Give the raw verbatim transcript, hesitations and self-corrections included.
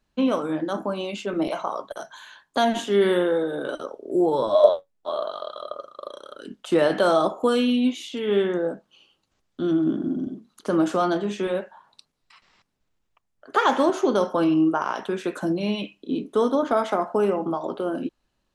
有人的婚姻是美好的，但是我呃觉得婚姻是，嗯，怎么说呢？就是大多数的婚姻吧，就是肯定也多多少少会有矛盾，